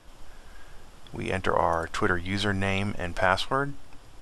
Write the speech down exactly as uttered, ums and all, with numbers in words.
We enter our Twitter username and password.